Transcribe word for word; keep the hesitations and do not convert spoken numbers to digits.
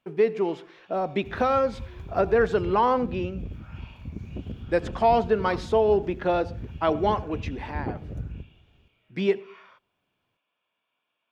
individuals uh, because uh, there's a longing that's caused in my soul because I want what you have. Be it